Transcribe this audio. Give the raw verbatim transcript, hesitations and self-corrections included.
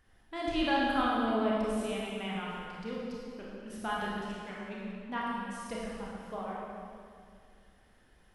And he uncommonly liked to see any man offer to do it, responded Mister Grimmery, knocking his stick upon the floor.